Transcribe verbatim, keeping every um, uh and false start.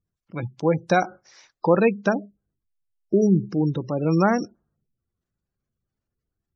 Respuesta correcta, un punto para Hernán